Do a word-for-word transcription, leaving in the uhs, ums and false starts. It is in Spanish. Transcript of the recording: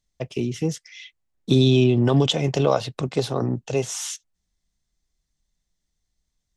que dices, y no mucha gente lo hace porque son tres